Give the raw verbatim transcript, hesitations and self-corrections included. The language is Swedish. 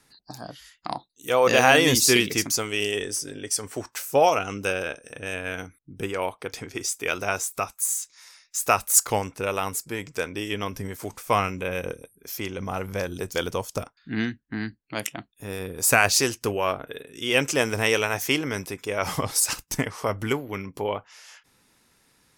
här. Ja. Ja, och det här är ju en stereotyp liksom. Som vi liksom fortfarande eh, bejakar till viss del. Det här stads, stads kontra landsbygden. Det är ju någonting vi fortfarande filmar väldigt, väldigt ofta. Mm, mm, verkligen. Eh, särskilt då, egentligen den här, hela den här filmen tycker jag har satt en schablon på